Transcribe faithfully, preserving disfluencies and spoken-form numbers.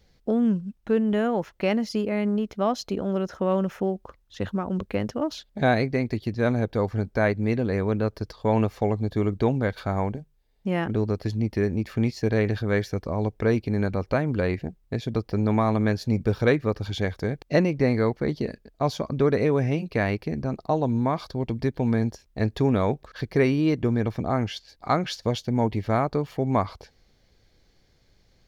onkunde of kennis die er niet was, die onder het gewone volk zeg maar onbekend was? Ja, ik denk dat je het wel hebt over een tijd middeleeuwen, dat het gewone volk natuurlijk dom werd gehouden. Ja. Ik bedoel, dat is niet, uh, niet voor niets de reden geweest dat alle preken in het Latijn bleven. Hè, zodat de normale mensen niet begreep wat er gezegd werd. En ik denk ook, weet je, als we door de eeuwen heen kijken, dan alle macht wordt op dit moment, en toen ook, gecreëerd door middel van angst. Angst was de motivator voor macht.